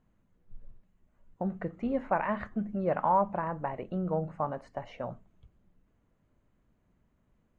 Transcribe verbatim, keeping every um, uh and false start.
Om kertier foar achten hie er ôfpraat by de yngong fan it stasjon.